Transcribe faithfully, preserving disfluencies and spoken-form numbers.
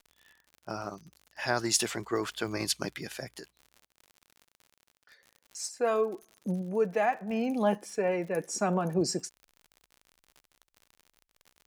um, how these different growth domains might be affected. So would that mean, let's say, that someone who's